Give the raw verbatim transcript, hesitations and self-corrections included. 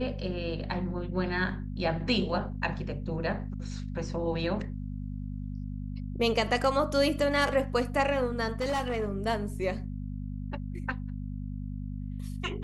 eh, hay muy buena y antigua arquitectura, pues, pues obvio. Me encanta cómo tú diste una respuesta redundante en la redundancia.